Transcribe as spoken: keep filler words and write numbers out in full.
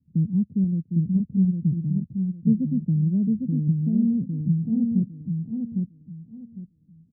The Archaeology Podcast Network. Visit us on the website for and other podcasts.